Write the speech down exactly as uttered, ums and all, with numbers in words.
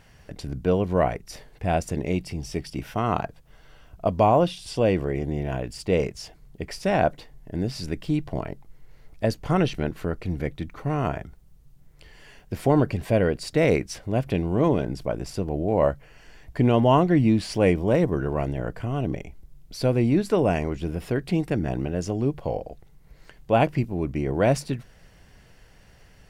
to the Bill of Rights, passed in eighteen sixty-five, abolished slavery in the United States, except, and this is the key point, as punishment for a convicted crime. The former Confederate states, left in ruins by the Civil War, could no longer use slave labor to run their economy. So they used the language of the thirteenth Amendment as a loophole. Black people would be arrested